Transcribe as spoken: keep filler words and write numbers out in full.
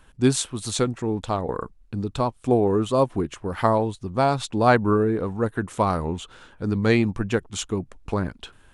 This was the central tower, in the top floors of which were housed the vast library of record files and the main projectoscope plant.